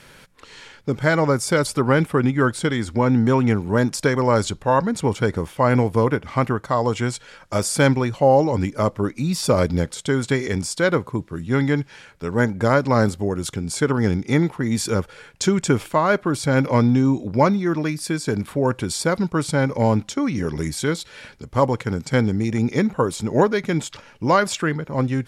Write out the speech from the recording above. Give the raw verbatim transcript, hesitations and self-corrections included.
The panel that sets the rent for New York City's one million rent-stabilized apartments will take a final vote at Hunter College's Assembly Hall on the Upper East Side next Tuesday instead of Cooper Union. The Rent Guidelines Board is considering an increase of two to five percent on new one-year leases and four to seven percent on two-year leases. The public can attend the meeting in person or they can live stream it on YouTube.